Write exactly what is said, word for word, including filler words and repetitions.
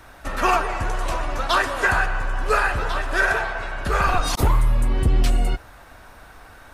Cut! I said let him go!